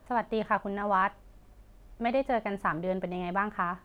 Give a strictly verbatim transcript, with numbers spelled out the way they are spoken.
สวัสดีค่ะคุณนวัดไม่ได้เจอกันสามเดือนเป็นยังไงบ้างคะ